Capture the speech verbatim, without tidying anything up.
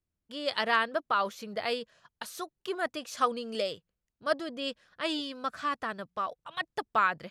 ꯒꯤ ꯑꯔꯥꯟꯕ ꯄꯥꯎꯁꯤꯡꯗ ꯑꯩ ꯑꯁꯨꯛꯀꯤ ꯃꯇꯤꯛ ꯁꯥꯎꯅꯤꯡꯂꯦ ꯃꯗꯨꯗꯤ ꯑꯩ ꯃꯈꯥ ꯇꯥꯅ ꯄꯥꯎ ꯑꯃꯠꯇ ꯄꯥꯗ꯭ꯔꯦ꯫